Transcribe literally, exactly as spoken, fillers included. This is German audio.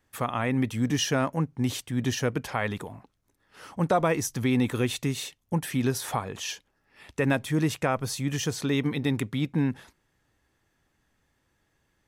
Verein mit jüdischer und nichtjüdischer Beteiligung. Und dabei ist wenig richtig und vieles falsch. Denn natürlich gab es jüdisches Leben in den Gebieten,